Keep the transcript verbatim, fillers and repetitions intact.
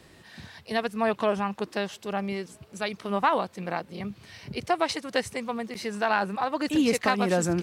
I nawet z moją koleżanką też, która mnie zaimponowała tym radiem. I to właśnie tutaj w tym momencie się znalazłam. Ale w ogóle I jest pani razem